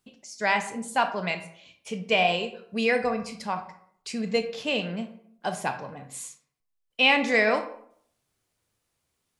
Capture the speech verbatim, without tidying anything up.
stress and supplements. Today, we are going to talk to the king of supplements. Andrew.